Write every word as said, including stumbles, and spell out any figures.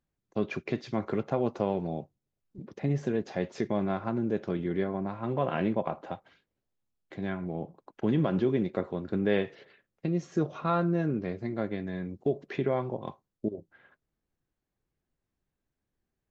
더 좋겠지만 그렇다고 더 뭐 테니스를 잘 치거나 하는데 더 유리하거나 한 건 아닌 것 같아. 그냥 뭐 본인 만족이니까 그건. 근데 테니스화는 내 생각에는 꼭 필요한 것 같고